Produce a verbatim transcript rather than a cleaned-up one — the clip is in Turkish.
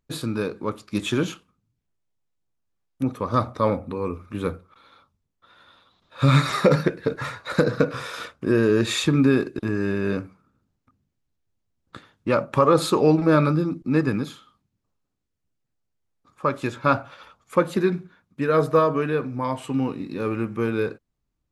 Neresinde vakit geçirir? Mutfağı. Ha, tamam, doğru. Güzel. Eee, şimdi eee, ya parası olmayana ne, ne denir? Fakir. Ha, fakirin biraz daha böyle masumu, ya böyle böyle